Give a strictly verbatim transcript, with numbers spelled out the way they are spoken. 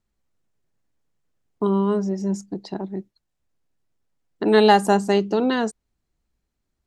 Oh, sí se escucha rico. Bueno, las aceitunas,